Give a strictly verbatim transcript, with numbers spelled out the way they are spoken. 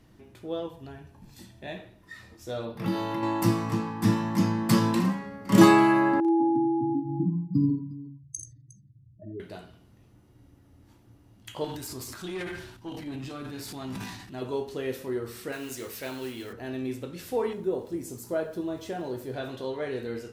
twelve, nine. Okay? So and you're done. Hope this was clear. Hope you enjoyed this one. Now go play it for your friends, your family, your enemies. But before you go, please subscribe to my channel if you haven't already. There's a